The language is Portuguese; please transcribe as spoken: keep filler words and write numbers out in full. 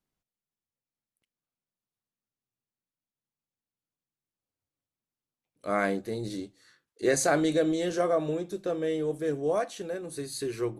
Ah, entendi. E essa amiga minha joga muito também Overwatch, né? Não sei se você jogou.